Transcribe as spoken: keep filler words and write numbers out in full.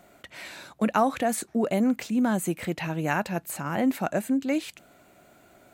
Und auch das U N-Klimasekretariat hat Zahlen veröffentlicht.